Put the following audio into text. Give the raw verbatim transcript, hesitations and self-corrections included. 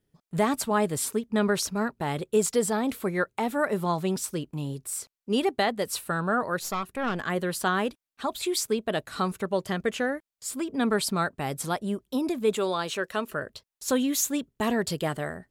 That's why the Sleep Number Smart Bed is designed for your ever-evolving sleep needs. Need a bed that's firmer or softer on either side? Helps you sleep at a comfortable temperature? Sleep Number Smart Beds let you individualize your comfort, so you sleep better together.